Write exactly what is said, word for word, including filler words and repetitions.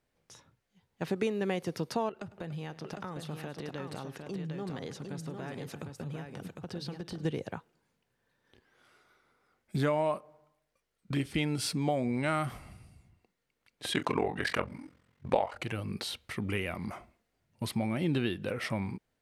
Jag förbinder mig till total öppenhet och tar ansvar för att reda ut allt inom mig som kan stå vägen för öppenheten. Vad tusan betyder det då? Ja, det finns många psykologiska bakgrundsproblem hos många individer som